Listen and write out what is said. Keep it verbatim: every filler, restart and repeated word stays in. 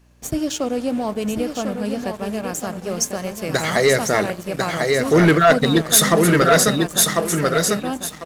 سه شورای معاونین قانونهای خدمت رسانه‌ای استان تهران. ده حقيقة فعلا، ده حقيقة. قول لي بقى كان ليك صحاب في المدرسة؟ ليك صحاب في المدرسة؟